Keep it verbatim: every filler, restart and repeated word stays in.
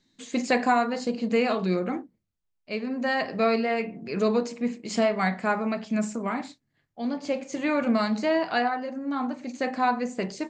filtre kahve çekirdeği alıyorum. Evimde böyle robotik bir şey var, kahve makinesi var. Ona çektiriyorum önce. Ayarlarından da filtre kahve seçip